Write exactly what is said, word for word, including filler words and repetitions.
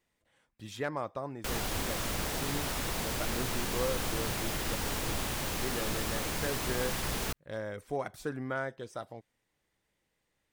Puis j'aime entendre les implications, le fameux débat de l'espèce de euh, faut absolument que ça fonctionne.